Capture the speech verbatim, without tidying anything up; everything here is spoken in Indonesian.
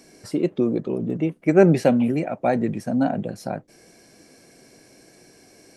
si itu gitu loh. Jadi kita bisa milih apa aja di sana ada saat